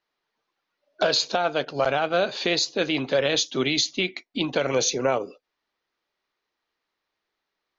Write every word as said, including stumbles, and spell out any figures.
Està declarada Festa d'Interès Turístic Internacional.